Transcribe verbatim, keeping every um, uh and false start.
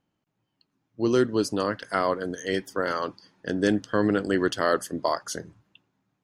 Willard was knocked out in the eighth round and then permanently retired from boxing.